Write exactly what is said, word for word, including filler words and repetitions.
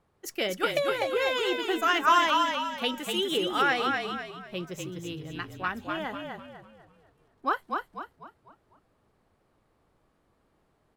It's good. You're here, yay, because I, I came to see you. I came to see you, and that's why I'm here. What? What? What? What?